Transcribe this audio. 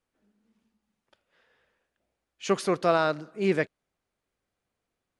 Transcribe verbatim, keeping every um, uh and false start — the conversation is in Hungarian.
Sokszor talán évek